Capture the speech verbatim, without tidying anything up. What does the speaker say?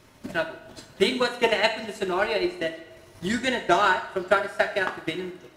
And I think what's going to happen in the scenario is that you're going to die from trying to suck out the venom